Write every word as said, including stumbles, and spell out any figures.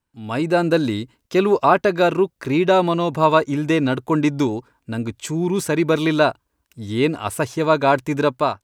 ಮೈದಾನ್ದಲ್ಲಿ ಕೆಲ್ವು ಆಟಗಾರ್ರು ಕ್ರೀಡಾ ಮನೋಭಾವ ಇಲ್ದೇ ನಡ್ಕೊಂಡಿದ್ದು ನಂಗ್ ಚೂರೂ ಸರಿಬರ್ಲಿಲ್ಲ, ಏನ್ ಅಸಹ್ಯವಾಗ್ ಆಡ್ತಿದ್ರಪ.